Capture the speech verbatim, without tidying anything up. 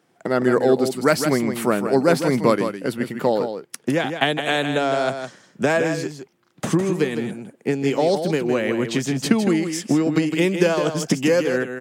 And I'm, and your, I'm oldest your oldest wrestling, wrestling friend, friend, or wrestling, wrestling buddy, buddy, as we can call, call it. it. Yeah, yeah. and, and uh, that, that is proven in the, in the ultimate way, way, which is in two weeks, we will be in Dallas together.